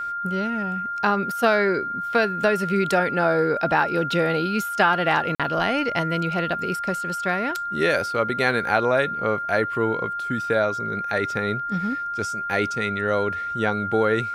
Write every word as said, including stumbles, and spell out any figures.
Yeah. Um, so for those of you who don't know about your journey, you started out in Adelaide and then you headed up the east coast of Australia? Yeah. So I began in Adelaide of April of two thousand eighteen, mm-hmm. just an eighteen-year-old young boy